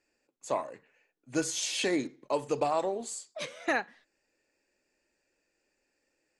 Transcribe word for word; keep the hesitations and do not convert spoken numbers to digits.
sorry, the shape of the bottles